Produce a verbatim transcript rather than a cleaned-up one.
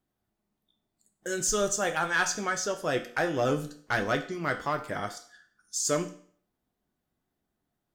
And so it's like, I'm asking myself, like, I loved, I like doing my podcast. Some,